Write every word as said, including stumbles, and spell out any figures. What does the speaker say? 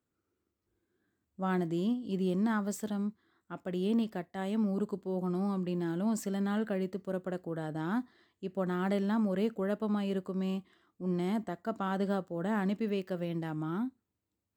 வானதி, இது என்ன அவசரம்? அப்படியே நீ கட்டாயம் ஊருக்கு போகணும் அப்படின்னாலும் சில நாள் கழித்து புறப்படக்கூடாதா? இப்போ நாடெல்லாம் ஒரே குழப்பமாக இருக்குமே. உன்னை தக்க பாதுகாப்போட அனுப்பி வைக்க வேண்டாமா?